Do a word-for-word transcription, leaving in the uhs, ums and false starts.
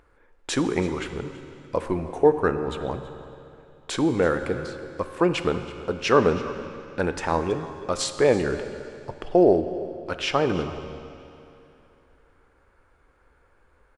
two Englishmen, of whom Corcoran was one, two Americans, a Frenchman, a German, an Italian, a Spaniard, a Pole, a Chinaman,